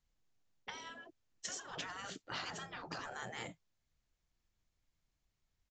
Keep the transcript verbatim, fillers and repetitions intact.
其实我觉得还真有可能诶、